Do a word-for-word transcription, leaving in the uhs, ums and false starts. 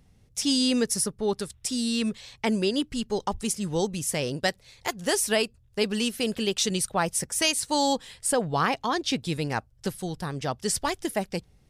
team, it's a supportive team, and many people obviously will be saying, but at this rate, they believe Fen Collection is quite successful, so why aren't you giving up the full-time job, despite the fact that